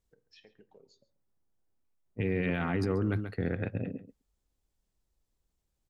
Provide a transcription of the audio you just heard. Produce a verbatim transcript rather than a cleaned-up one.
بشكل كويس. آه، عايز اقول لك، آه،